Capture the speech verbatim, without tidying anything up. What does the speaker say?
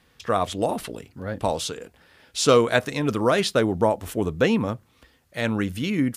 drives lawfully, right. Paul said. So at the end of the race, they were brought before the Bema and reviewed